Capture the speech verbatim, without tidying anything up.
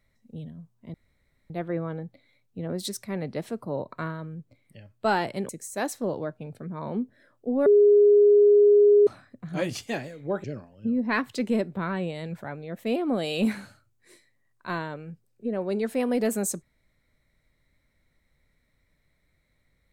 you know, and everyone, you know, it was just kind of difficult. Um, yeah. But and successful at working from home, or uh, uh, yeah, work in general. Yeah. You have to get buy-in from your family. um, you know, when your family doesn't support